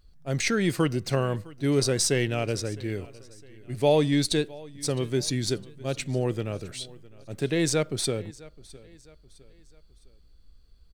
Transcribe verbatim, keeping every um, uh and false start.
I'm sure you've heard the term, do as I say, not as I do. We've all used it. Some of us use it much more than others. On today's episode,